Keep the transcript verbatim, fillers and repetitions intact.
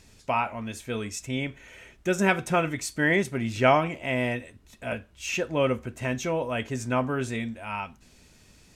spot on this Phillies team. Doesn't have a ton of experience, but he's young and a shitload of potential. Like his numbers in uh,